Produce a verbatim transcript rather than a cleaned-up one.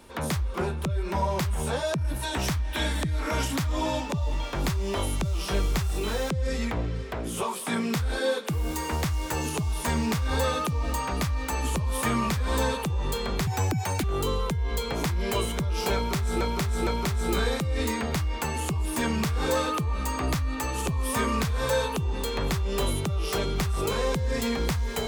Спитай мого серця, чи ти віриш в любов. Вона скаже, без неї зовсім не то, зовсім не то, зовсім не то. Вона скаже, без, без, без неї зовсім не то, зовсім не то. Вона скаже, без неї